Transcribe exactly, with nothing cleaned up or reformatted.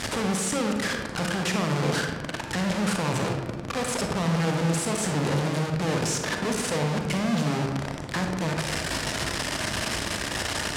For the sake of her child and her father, pressed upon her the necessity of living course with them and you at that